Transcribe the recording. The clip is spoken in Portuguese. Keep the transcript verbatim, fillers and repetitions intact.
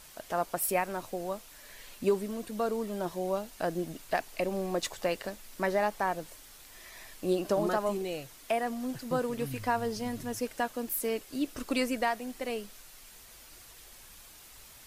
estava a passear na rua e ouvi muito barulho na rua. Era uma discoteca, mas era à tarde. E então eu tava, era muito barulho, eu ficava, gente, mas o que é que está a acontecer? E por curiosidade entrei.